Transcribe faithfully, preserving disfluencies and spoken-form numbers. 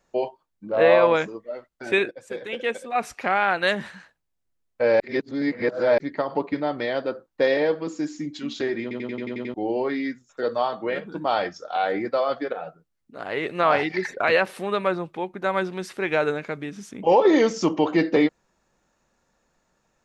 Pô, É, ué. nossa, vai- Você tem que se lascar, né? é, é, ficar um pouquinho na merda até você sentir um cheirinho de cor e você não aguento mais. Aí dá uma virada. Aí, não, aí, eles- aí afunda mais um pouco e dá mais uma esfregada na cabeça, assim. Ou isso, porque tem